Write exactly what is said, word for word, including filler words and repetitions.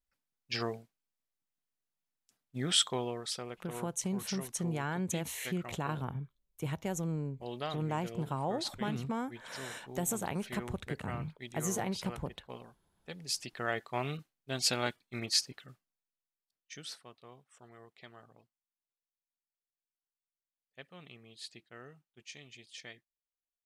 Drew. Vor zehn, fünfzehn Jahren sehr viel klarer. Die hat ja so einen, so einen leichten Rauch manchmal. Das ist eigentlich kaputt gegangen. Also sie ist eigentlich kaputt. Tap the sticker icon, then select image sticker. Choose photo from your camera roll. Tap on image sticker to change its shape.